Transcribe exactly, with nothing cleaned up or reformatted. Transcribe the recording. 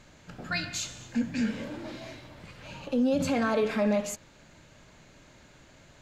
Preach. In year ten, I did home ec.